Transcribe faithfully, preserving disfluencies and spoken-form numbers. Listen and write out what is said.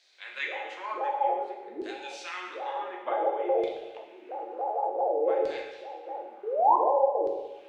And they control the music and the sound only by waving my hands.